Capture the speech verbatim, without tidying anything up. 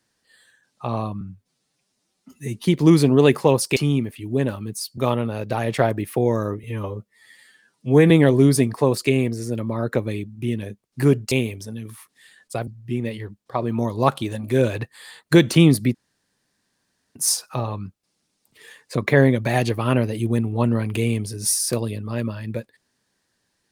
Um, they keep losing really close game if you win them. It's gone on a diatribe before, you know, winning or losing close games isn't a mark of a being a good teams. And if it's being that you're probably more lucky than good, good teams beat. Um, so carrying a badge of honor that you win one run games is silly in my mind, but